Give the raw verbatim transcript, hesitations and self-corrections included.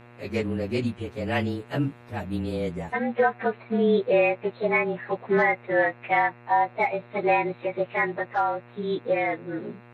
ئەگەر و لەگەری پێکێنانی ئەم کابینەیەدا ئەم دڵکەوتنی پێکێنانی حکوومەت کە تا ئێستا لایەنە سیاسیەکان بەتەواوەتی